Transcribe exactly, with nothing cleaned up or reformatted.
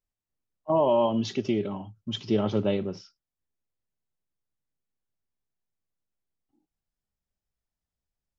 اه اه مش كتير، اه مش كتير، عشر دقايق بس.